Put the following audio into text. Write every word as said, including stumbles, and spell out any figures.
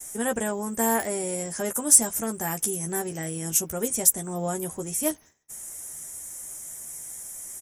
Primera pregunta, eh, Javier, ¿cómo se afronta aquí en Ávila y en su provincia este nuevo año judicial?